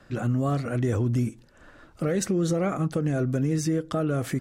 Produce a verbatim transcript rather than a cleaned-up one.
الأنوار اليهودي. رئيس الوزراء أنتوني ألبانيزي قال في